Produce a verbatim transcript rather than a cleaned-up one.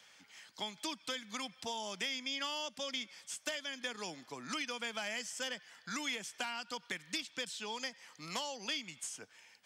con tutto il gruppo dei Minopoli, Steven Del Ronco. Lui doveva essere, lui è stato per dispersione no limits.